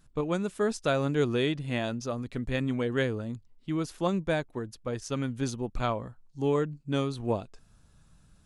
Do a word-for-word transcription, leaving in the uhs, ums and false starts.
But when the first islander laid hands on the companionway railing, he was flung backwards by some invisible power, Lord knows what.